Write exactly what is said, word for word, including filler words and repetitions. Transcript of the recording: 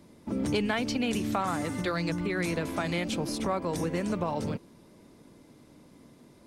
In nineteen eighty-five, during a period of financial struggle within the Baldwin